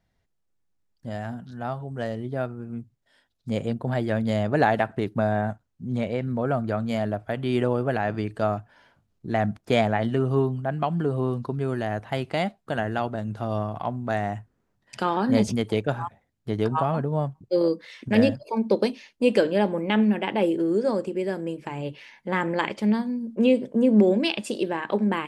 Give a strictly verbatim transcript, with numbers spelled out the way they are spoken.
Dạ, đó cũng là lý do nhà em cũng hay dọn nhà, với lại đặc biệt mà nhà em mỗi lần dọn nhà là phải đi đôi với lại việc ờ, làm chà lại lư hương, đánh bóng lư hương, cũng như là thay cát với lại lau bàn thờ ông bà. Có, nhà nhà chị nhà chị có, nhà chị cũng có rồi có. đúng không? Ừ, nó như Dạ. kiểu phong tục ấy, như kiểu như là một năm nó đã đầy ứ rồi thì bây giờ mình phải làm lại cho nó như như bố mẹ chị và ông bà